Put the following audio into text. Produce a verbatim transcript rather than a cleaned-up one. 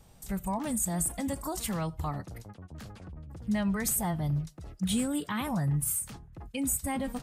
performances in the cultural park. Number seven. Gili Islands. Instead of a